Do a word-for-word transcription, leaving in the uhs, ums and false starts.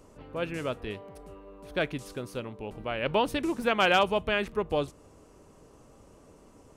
Pode me bater. Vou ficar aqui descansando um pouco, vai. É bom sempre que eu quiser malhar, eu vou apanhar de propósito.